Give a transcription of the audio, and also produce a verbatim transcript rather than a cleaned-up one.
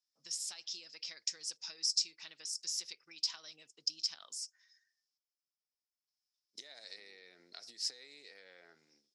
the psyche of a character as opposed to kind of a specific retelling of the details. Yeah, um, as you say, um,